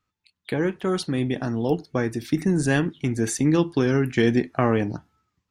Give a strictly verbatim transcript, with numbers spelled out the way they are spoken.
Characters may be unlocked by defeating them in the single-player Jedi Arena.